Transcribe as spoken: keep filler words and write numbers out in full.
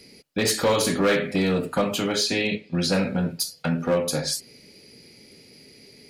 This caused a great deal of controversy, resentment, and protest.